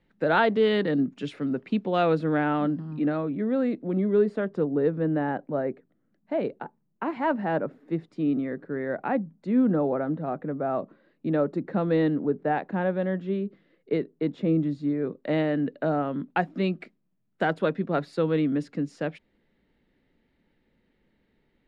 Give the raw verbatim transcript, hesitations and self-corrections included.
that I did and just from the people I was around, mm-hmm. you know, you really, when you really start to live in that, like, hey, I, I have had a fifteen-year career. I do know what I'm talking about. You know, to come in with that kind of energy, it, it changes you. And um, I think that's why people have so many misconceptions.